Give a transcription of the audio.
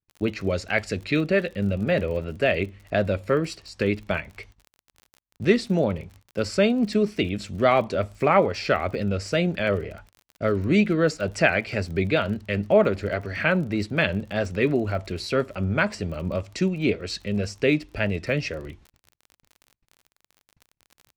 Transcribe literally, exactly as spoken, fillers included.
which was executed in the middle of the day at the First State Bank. This morning, the same two thieves robbed a flower shop in the same area. A rigorous attack has begun in order to apprehend these men, as they will have to serve a maximum of two years in the state penitentiary.